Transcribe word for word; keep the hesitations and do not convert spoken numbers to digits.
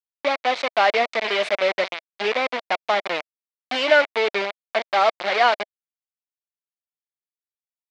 ಬಾಹ್ಯಾಕಾಶ ಕಾರ್ಯಾಚರಣೆಯ ಸಮಯದಲ್ಲಿ ಏನಾದರೂ ತಪ್ಪಾದ್ರೆ ಏನಾಗ್ಬೋದು ಅಂತ ಭಯ ಆಗುತ್ತೆ.